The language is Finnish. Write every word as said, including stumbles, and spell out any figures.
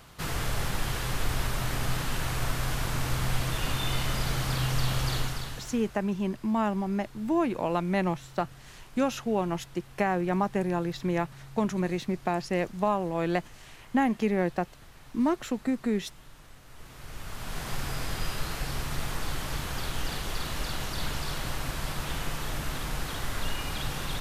Siitä, mihin maailmamme voi olla menossa, jos huonosti käy ja materialismi ja konsumerismi pääsee valloille. Näin kirjoitat maksukykyistä.